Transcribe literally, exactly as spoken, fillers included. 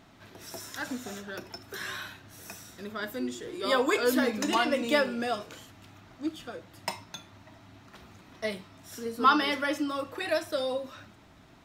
I can finish it. And if I finish it, you're yeah, we choked. We didn't even get milk. We choked. Hey, Mama ain't raising no quitter, so